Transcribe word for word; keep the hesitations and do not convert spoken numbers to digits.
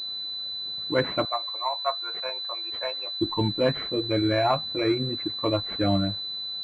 Questa banconota presenta un disegno più complesso delle altre in circolazione.